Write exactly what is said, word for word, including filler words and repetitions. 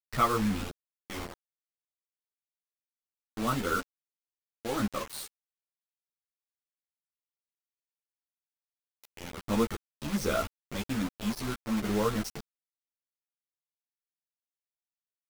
cover me Wonder Foreign Post. The Republic of Pisa, making it easier for me to war against it.